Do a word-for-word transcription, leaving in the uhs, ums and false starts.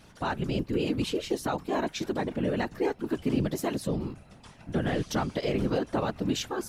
පාර්ලිමේන්තුවේ විශේෂ සෞඛ්‍ය ආරක්ෂිත වැඩපිළිවෙලක් ක්‍රියාත්මක කිරීමට සැලසුම්. ඩොනල්ඩ් ට්‍රම්ප්ට එරෙහිව තවත් විශ්වාස